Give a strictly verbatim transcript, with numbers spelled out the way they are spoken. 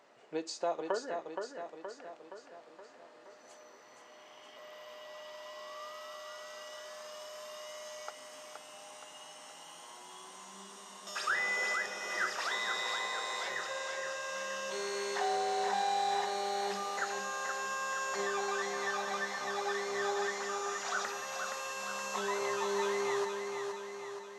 Let's start the program. Let's start the program.